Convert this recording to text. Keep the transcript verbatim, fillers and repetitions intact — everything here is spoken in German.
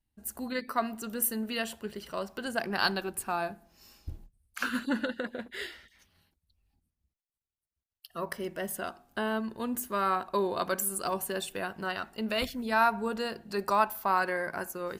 Jetzt Google kommt so ein bisschen widersprüchlich raus. Bitte sag eine andere Zahl. Okay, besser. Ähm, und zwar, oh, aber das ist auch sehr schwer. Naja, in welchem Jahr wurde The Godfather, also